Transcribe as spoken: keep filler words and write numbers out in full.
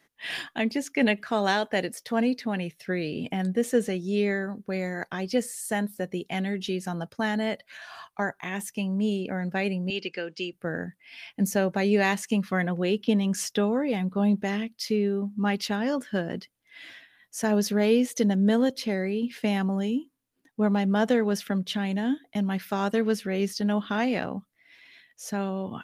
I'm just gonna call out that it's twenty twenty-three, and this is a year where I just sense that the energies on the planet are asking me or inviting me to go deeper. And so by you asking for an awakening story, I'm going back to my childhood. So I was raised in a military family where my mother was from China and my father was raised in Ohio. So